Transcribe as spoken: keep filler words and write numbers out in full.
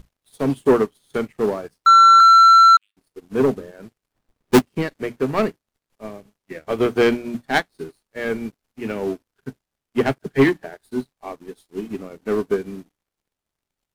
some sort of centralized the middleman, they can't make their money um, yeah. other than taxes. And, you know, you have to pay your taxes, obviously. You know, I've never been